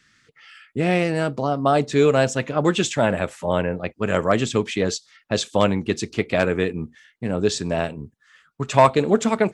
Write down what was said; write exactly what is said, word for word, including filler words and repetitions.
yeah, yeah, blah, mine too. And I was like, oh, we're just trying to have fun and like, whatever. I just hope she has, has fun and gets a kick out of it. And, you know, this and that. And we're talking, we're talking